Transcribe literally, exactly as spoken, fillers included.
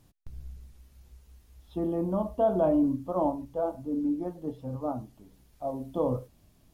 Se le nota la impronta de Miguel de Cervantes, autor.